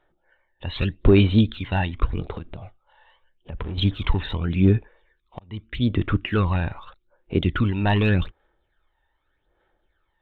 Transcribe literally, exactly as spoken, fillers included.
la seule poésie qui vaille pour notre temps, la poésie qui trouve son lieu en dépit de toute l'horreur et de tout le malheur